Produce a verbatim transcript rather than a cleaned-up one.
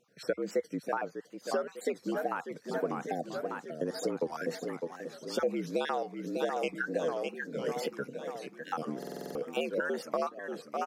seven sixty-five, seven sixty-five is what he had in a single, in a single. So he's now, he's now, he's now, anchors up,